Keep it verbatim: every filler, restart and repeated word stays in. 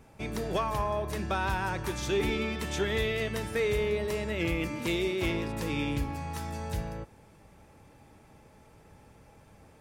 People walking by could see the trembling feeling in his knees.